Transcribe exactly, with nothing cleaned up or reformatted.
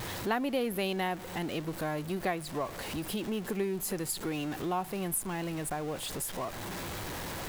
Lamide, Zainab and Ebuka, you guys rock. You keep me glued to the screen, laughing and smiling as I watch the spot.